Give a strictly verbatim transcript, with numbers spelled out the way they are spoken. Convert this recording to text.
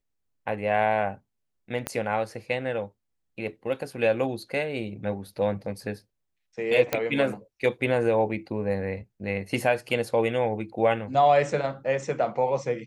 había mencionado ese género y de pura casualidad lo busqué y me gustó. Entonces, Sí, ¿qué, qué está bien opinas, bueno. qué opinas de Obi tú? De, de, de, si sabes quién es Obi, ¿no? Obi cubano. No, ese, no- ese tampoco sé